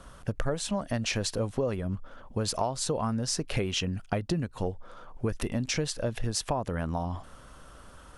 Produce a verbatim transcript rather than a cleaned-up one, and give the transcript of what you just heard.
The personal interest of William was also on this occasion identical with the interest of his father-in-law.